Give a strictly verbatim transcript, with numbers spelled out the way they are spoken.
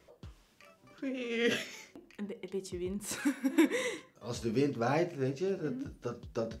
Een, be een beetje wind. Als de wind waait, weet je, dat, dat, dat